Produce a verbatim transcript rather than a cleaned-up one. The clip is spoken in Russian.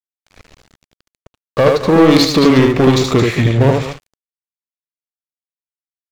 Открой историю поиска фильмов.